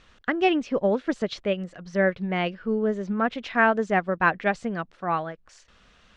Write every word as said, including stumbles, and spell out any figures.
"I'm getting too old for such things," observed Meg, who was as much a child as ever about dressing up frolics.